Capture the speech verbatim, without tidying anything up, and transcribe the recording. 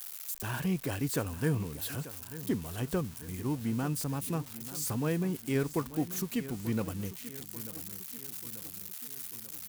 साह्रै गाडी चलाउँदै हुनुहुन्छ कि मलाई त मेरो विमान समात्न समयमै एयरपोर्ट पुग्छु कि पुग्दिन भन्ने